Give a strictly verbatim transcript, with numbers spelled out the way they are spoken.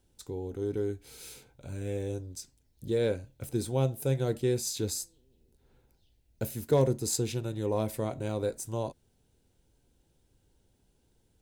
Skoruru. And yeah, if there's one thing, I guess, just if you've got a decision in your life right now that's not